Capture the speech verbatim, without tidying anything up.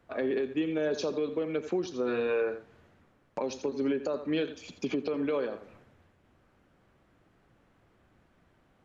E dim ne çfarë duhet bëjmë në fushë dhe është posibilitat mirë të fitojmë lojat.